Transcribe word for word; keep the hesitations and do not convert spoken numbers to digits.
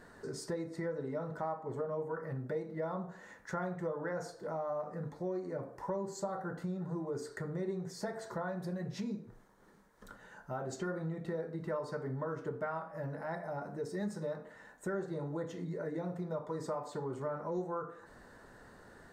It states here that a young cop was run over in Bat Yam trying to arrest uh, employee of pro soccer team who was committing sex crimes in a Jeep. Uh, disturbing new details have emerged about an, uh, this incident Thursday in which a young female police officer was run over.